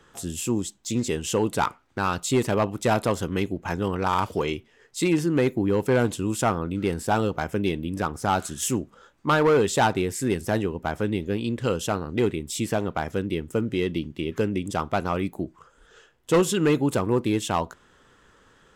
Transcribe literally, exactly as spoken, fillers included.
指数惊险收涨，那企业财报不佳造成美股盘中的拉回。星期四美股由费半指数上涨 零点三二百分点领涨四大指数，迈威尔下跌 四点三九个百分点，跟英特尔上涨 六点七三个百分点，分别领跌跟领涨半导体股。周四美股涨多跌少，